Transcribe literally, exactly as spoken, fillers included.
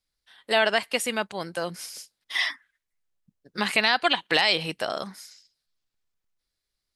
La verdad es que sí me apunto. Más que nada por las playas y todo.